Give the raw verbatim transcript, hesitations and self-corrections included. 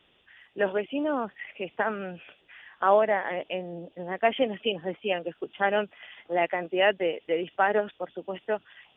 los vecinos que están ahora en, en la calle sí nos decían que escucharon la cantidad de, de disparos, por supuesto,